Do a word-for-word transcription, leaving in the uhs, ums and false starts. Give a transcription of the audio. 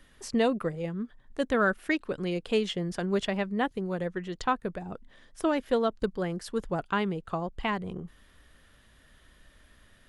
Just know, Graham, that there are frequently occasions on which I have nothing whatever to talk about, so I fill up the blanks with what I may call padding.